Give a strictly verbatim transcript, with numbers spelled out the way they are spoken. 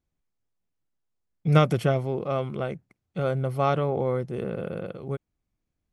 Not the travel, um, like uh, Nevada or the